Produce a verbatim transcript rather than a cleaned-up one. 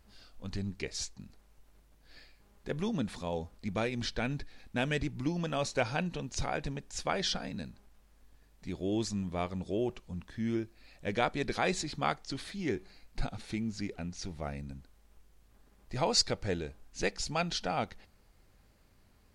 und den Gästen. Der Blumenfrau, die bei ihm stand, nahm er die Blumen aus der Hand und zahlte mit zwei Scheinen. Die Rosen waren rot und kühl, er gab ihr dreißig Mark zu viel, da fing sie an zu weinen. Die Hauskapelle, sechs Mann stark,